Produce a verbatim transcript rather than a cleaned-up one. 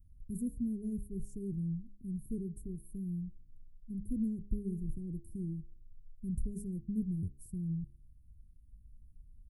as if my life were shaven and fitted to a frame, and could not breathe without a key, and 'twas like midnight sun.